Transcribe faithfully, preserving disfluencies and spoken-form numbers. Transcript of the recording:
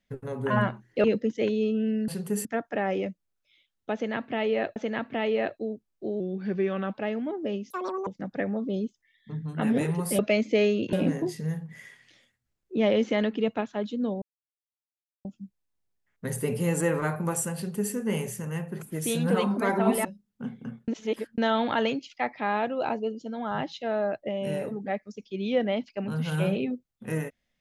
final do ano? Ah, eu, eu pensei em A gente ir pra praia. Passei na praia, passei na praia o, o Réveillon na praia uma vez. Na praia uma vez. Uhum, Há é bem muito tempo. Eu pensei em tempo. emocionante, né? E aí esse ano eu queria passar de novo. Mas tem que reservar com bastante antecedência, né? Porque Sim, você tem que senão começar a olhar. bagunça. Não, além de ficar caro, às vezes você não acha é, o É, lugar que você queria, né? Fica muito aham, cheio. é.